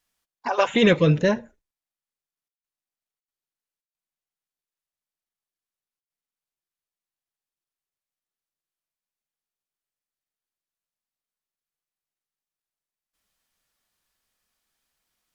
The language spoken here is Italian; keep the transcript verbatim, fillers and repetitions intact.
Alla fine con te?